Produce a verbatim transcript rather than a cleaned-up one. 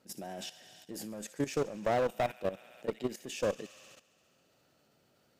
smash is the most crucial and vital factor that gives the shot its